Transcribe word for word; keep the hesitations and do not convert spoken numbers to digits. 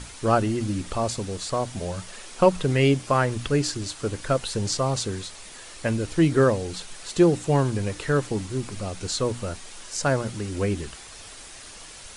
Roddy, the possible sophomore, helped to make fine places for the cups and saucers, and the three girls, still formed in a careful group about the sofa, silently waited.